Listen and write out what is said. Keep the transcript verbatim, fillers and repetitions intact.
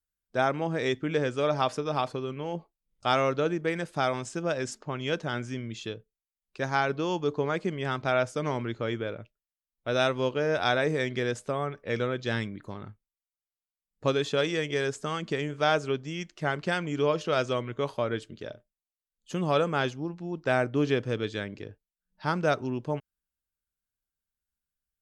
در ماه اپریل هزار و هفتصد و هفتاد و نه قراردادی بین فرانسه و اسپانیا تنظیم میشه که هر دو به کمک میهن پرستان آمریکایی برن و در واقع علیه انگلستان اعلان جنگ میکنن. پادشاهی انگلستان که این وضع رو دید کم کم نیروهاش رو از آمریکا خارج میکرد، چون حالا مجبور بود در دو جبهه بجنگه، هم در اروپا